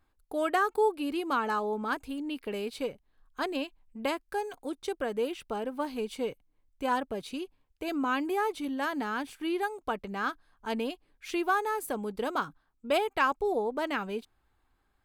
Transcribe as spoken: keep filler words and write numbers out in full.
કોડાગુ ગિરિમાળાઓમાંથી નીકળે છે અને ડેક્કન ઉચ્ચપ્રદેશ પર વહે છે, ત્યાર પછી તે માન્ડ્યા જિલ્લાના શ્રીરંગપટના અને શિવાનાસમુદ્રમાં બે ટાપુઓ બનાવે છે.